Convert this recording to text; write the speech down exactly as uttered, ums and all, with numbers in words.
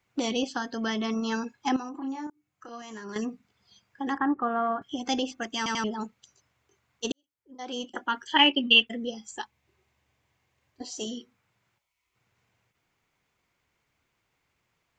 dari suatu badan yang emang punya kewenangan. Karena kan kalau ya tadi seperti yang yang bilang, jadi dari terpaksa itu jadi terbiasa. Itu sih.